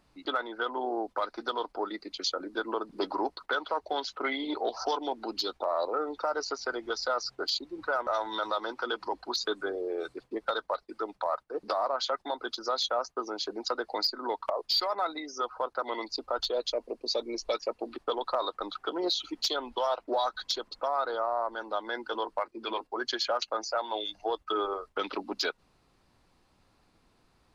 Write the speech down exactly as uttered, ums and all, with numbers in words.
la nivelul partidelor politice și a liderilor de grup pentru a construi o formă bugetară în care să se regăsească și dintre amendamentele propuse de, de fiecare partid în parte, dar, așa cum am precizat și astăzi în ședința de Consiliu Local, și o analiză foarte amănunțită a ceea ce a propus administrația publică locală, pentru că nu e suficient doar o acceptare a amendamentelor partidelor politice și asta înseamnă un vot uh, pentru buget.